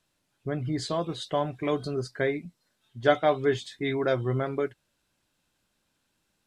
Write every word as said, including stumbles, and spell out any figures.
When he saw the storm clouds in the sky, Jacob wished he would have remembered.